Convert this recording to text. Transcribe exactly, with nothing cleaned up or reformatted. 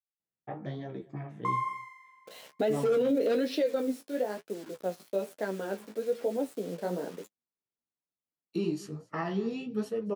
Tá bem ali com aveia. Mas eu não, eu não chego a misturar tudo. Eu faço só as camadas, depois eu como assim, em camadas. Isso. Aí você